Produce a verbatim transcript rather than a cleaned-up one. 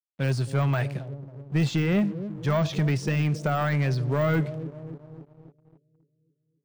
but as a filmmaker. This year, Josh can be seen starring as Rogue